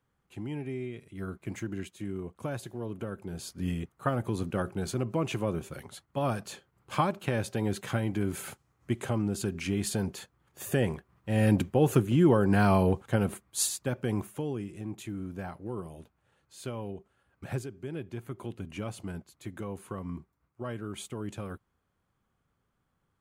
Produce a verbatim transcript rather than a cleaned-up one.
Community, you're contributors to Classic World of Darkness, the Chronicles of Darkness, and a bunch of other things. But podcasting has kind of become this adjacent thing. And both of you are now kind of stepping fully into that world. So has it been a difficult adjustment to go from writer, storyteller?